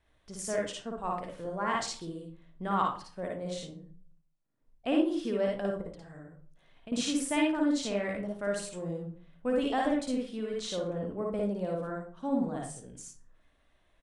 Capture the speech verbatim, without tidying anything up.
to search her pocket for the latchkey, knocked for admission. Amy Hewitt opened to her, and she sank on a chair in the first room where the other two Hewitt children were bending over home lessons.